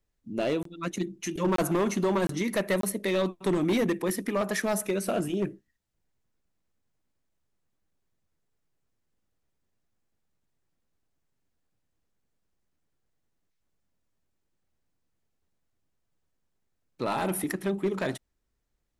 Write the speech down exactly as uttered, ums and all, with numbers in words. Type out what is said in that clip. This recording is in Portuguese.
Daí eu vou lá, te, te dou umas mãos, te dou umas dicas até você pegar autonomia, depois você pilota a churrasqueira sozinho. Claro, fica tranquilo, cara.